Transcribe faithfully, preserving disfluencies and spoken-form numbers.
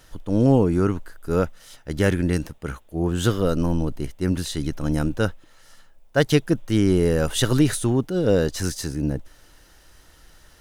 동호 유럽 그 자르근된 특별 고즈가 노노데 댐들시기 당냠다 다 체크티 시글릭 수도 치즈치즈나